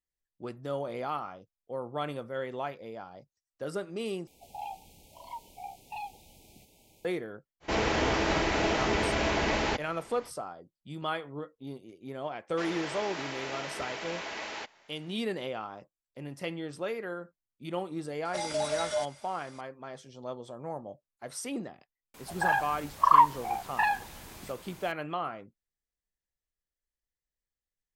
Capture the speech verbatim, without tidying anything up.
with no A I or running a very light A I doesn't mean later. And on the flip side, you might, you, you know, at thirty years old, you may run a cycle and need an A I. And then ten years later, you don't use A I anymore. You're like, oh, I'm fine. My, my estrogen levels are normal. I've seen that. It's because our bodies change over time. So keep that in mind.